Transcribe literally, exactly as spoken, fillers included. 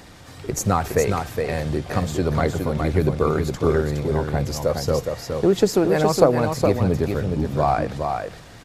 it's not fake. It's not fake. And it comes and through the microphone. You hear the birds, the twittering, and all kinds of stuff. So it was just, and also I wanted to give him a different vibe.